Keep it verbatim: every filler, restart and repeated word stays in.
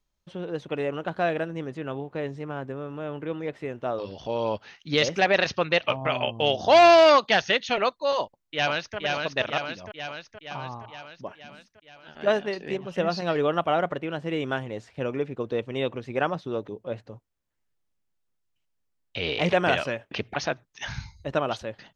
su- de su calidad. Una cascada de grandes dimensiones. Una búsqueda encima de un un río muy accidentado. Ojo. Y es ¿Ves? clave responder. o- pero, o- Oh. ¡Ojo! ¿Qué has hecho, loco? Y además es clave responder rápido. Y además- y además- y además- Bueno. y además- y además- Todo este sí. tiempo se basa en averiguar una palabra a partir de una serie de imágenes. Jeroglífico, autodefinido, crucigrama, sudoku. Esto. Eh, Esta me la pero, sé. ¿Qué pasa? Esta me la sé.